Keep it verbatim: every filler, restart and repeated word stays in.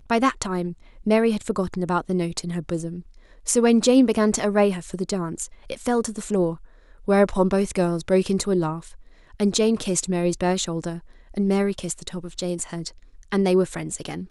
By that time, Mary had forgotten about the note in her bosom, so when Jane began to array her for the dance, it fell to the floor, whereupon both girls broke into a laugh, and Jane kissed Mary's bare shoulder, and Mary kissed the top of Jane's head, and they were friends again.